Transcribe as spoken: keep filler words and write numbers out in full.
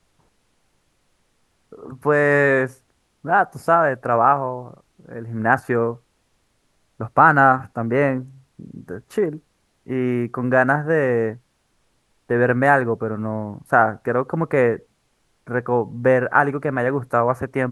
Pues, nada, tú sabes, trabajo, el gimnasio, los panas también, de chill. Y con ganas de, de verme algo, pero no, o sea, quiero como que reco- ver algo que me haya gustado hace tiempo